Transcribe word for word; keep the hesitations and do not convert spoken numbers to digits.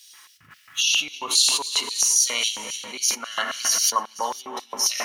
She was quoted as saying, "This man is flamboyant and